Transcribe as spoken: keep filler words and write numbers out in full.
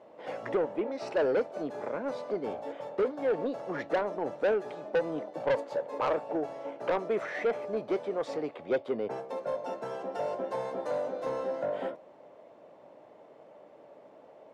Kdo vymyslel letní prázdniny, ten měl mít už dávno velký pomník uprostřed parku, kam by všechny děti nosily květiny.